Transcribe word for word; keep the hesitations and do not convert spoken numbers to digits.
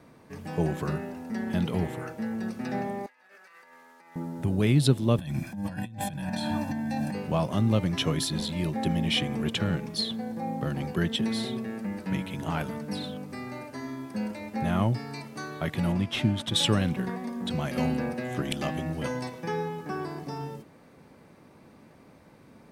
over and over. The ways of loving are infinite, while unloving choices yield diminishing returns, burning bridges, making islands. Now, I can only choose to surrender to my own free loving will.